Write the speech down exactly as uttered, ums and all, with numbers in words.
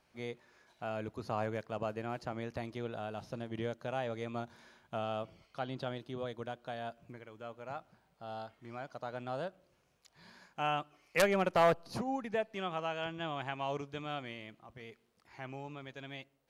ගේ ලොකු සහයෝගයක් ලබා දෙනවා. චමිල් thank you ලස්සන වීඩියෝ එකක් කරා. ඒ වගේම කලින් චමිල් කිව්වා වගේ ගොඩක් අය මේකට උදව් කරා. බිමල් කතා කරනවද? ඒ වගේම මට තව චූටි දෙයක් තියෙනවා කතා කරන්න. මම හැම අවුරුද්දම මේ අපේ හැමෝම මෙතන මේ